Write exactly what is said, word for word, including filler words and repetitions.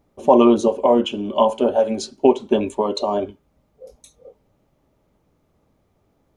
followers of Origen after having supported them for a time.